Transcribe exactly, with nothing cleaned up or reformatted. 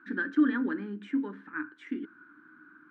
是的，就连我那去过法去。